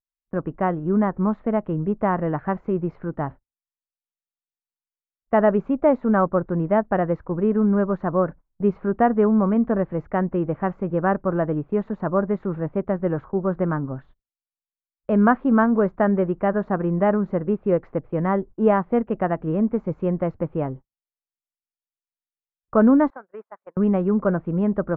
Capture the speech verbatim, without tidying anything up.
tropical y una atmósfera que invita a relajarse y disfrutar. Cada visita es una oportunidad para descubrir un nuevo sabor, disfrutar de un momento refrescante y dejarse llevar por la delicioso sabor de sus recetas de los jugos de mangos. En Maggi Mango están dedicados a brindar un servicio excepcional y a hacer que cada cliente se sienta especial. Con una sonrisa genuina y un conocimiento profundo